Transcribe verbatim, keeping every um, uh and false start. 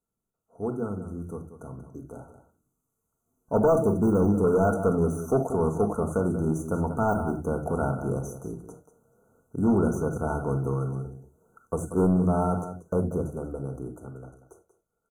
Hogyan jutottam ide? A Bartók Béla úton jártam, és fokról fokra felidéztem a pár héttel korábbi estét. Jól esett rágondolni. Az önvád egyetlen menedékem lett.